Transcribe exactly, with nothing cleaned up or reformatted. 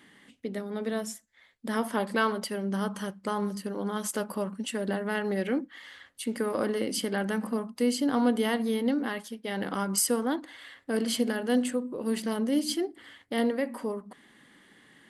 Bir de ona biraz daha farklı anlatıyorum, daha tatlı anlatıyorum. Ona asla korkunç öğeler vermiyorum. Çünkü o öyle şeylerden korktuğu için, ama diğer yeğenim erkek, yani abisi olan, öyle şeylerden çok hoşlandığı için yani, ve kork